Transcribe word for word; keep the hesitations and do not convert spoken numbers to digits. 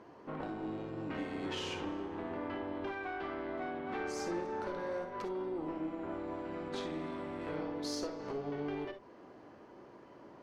Um bicho secreto onde é o sabor.